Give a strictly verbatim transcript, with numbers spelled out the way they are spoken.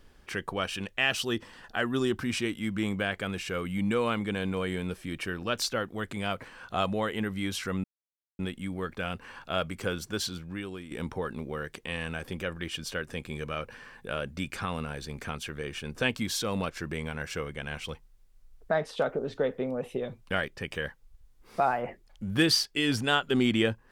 trick question. Ashley, I really appreciate you being back on the show. You know I'm going to annoy you in the future. Let's start working out uh, more interviews from that you worked on uh, because this is really important work, and I think everybody should start thinking about uh, decolonizing conservation. Thank you so much for being on our show again, Ashley. Thanks, Chuck. It was great being with you. All right, take care. Bye. This is Not the Media.